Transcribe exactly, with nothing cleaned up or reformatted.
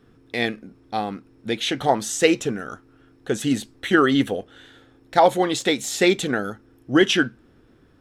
and um, they should call him Sataner, because he's pure evil. California State Sataner Richard